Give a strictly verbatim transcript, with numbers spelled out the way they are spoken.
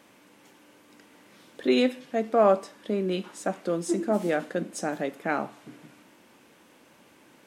Prif rhaid bod rheini Sadwrn sy'n cofio cynta rhaid cael.